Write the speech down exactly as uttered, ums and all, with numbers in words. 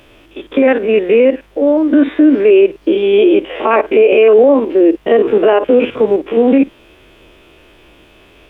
e quer dizer onde se vê. E, e de facto é onde tanto os atores como o público